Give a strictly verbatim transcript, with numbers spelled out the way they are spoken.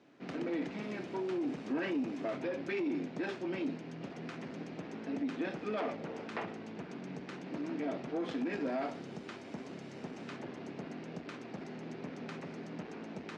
They made Kenyan food green, about that big, just for me. That'd be just enough. I gotta portion this out.